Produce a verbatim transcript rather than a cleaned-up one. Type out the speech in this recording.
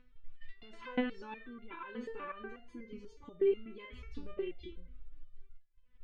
Deshalb sollten wir alles daran setzen, dieses Problem jetzt zu bewältigen.